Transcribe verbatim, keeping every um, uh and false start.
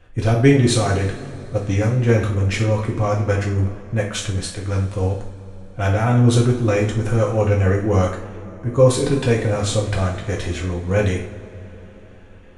It had been decided that the young gentleman should occupy the bedroom next to Mister Glenthorpe, and Anne was a bit late with her ordinary work because it had taken her some time to get his room ready.